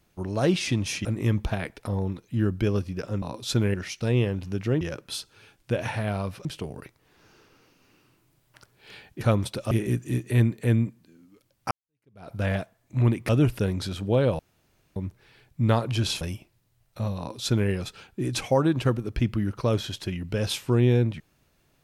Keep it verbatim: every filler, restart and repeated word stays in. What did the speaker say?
relationship, an impact on your ability to understand the dreams that have a story. It comes to it, it, and and I think about that when it other things as well, um, not just me uh, scenarios. It's hard to interpret the people you're closest to, your best friend, your